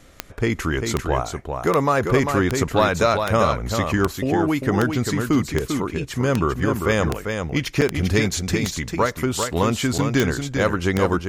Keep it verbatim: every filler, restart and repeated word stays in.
Patriot, Patriot Supply. Supply. Go to my patriot supply dot com and secure four-week emergency food kits for each member of your family. Each kit contains tasty breakfasts, lunches, and dinners, averaging over